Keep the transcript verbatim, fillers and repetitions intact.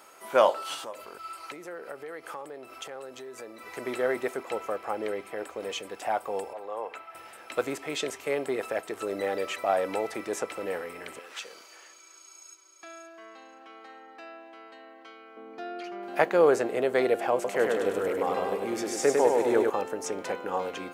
felt suffer. These are, are very common challenges and can be very difficult for a primary care clinician to tackle alone. But these patients can be effectively managed by a multidisciplinary intervention. Echo is an innovative healthcare delivery model that uses simple video conferencing technology